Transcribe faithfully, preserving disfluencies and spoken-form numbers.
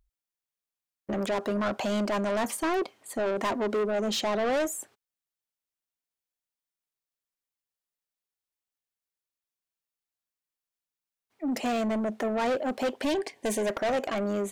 I'm dropping more paint on the left side, so that will be where the shadow is. Okay, and then with the white opaque paint, this is acrylic, I'm using